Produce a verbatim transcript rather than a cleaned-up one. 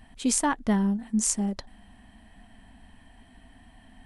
She sat down and said,